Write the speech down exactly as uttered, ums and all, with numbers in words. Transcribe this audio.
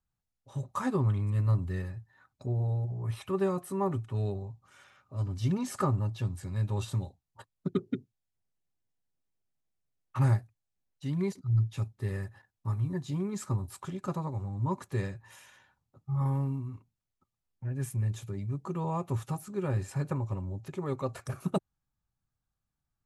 北海道の人間なんで、こう、人で集まると、あの、ジンギスカンになっちゃうんですよね、どうしても。はい。ジンギスカンになっちゃって、まあみんなジンギスカンの作り方とかもうまくて、うーん、あれですね、ちょっと胃袋をあとふたつぐらい埼玉から持ってけばよかったかな。